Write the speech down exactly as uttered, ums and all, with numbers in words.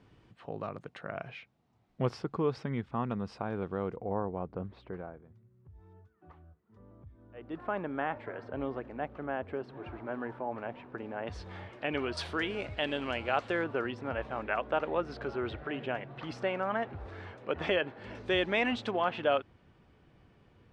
pulled out of the trash. What's the coolest thing you found on the side of the road or while dumpster diving? I did find a mattress, and it was like a Nectar mattress, which was memory foam and actually pretty nice, and it was free. And then when I got there, the reason that I found out that it was is because there was a pretty giant pee stain on it, but they had they had managed to wash it out.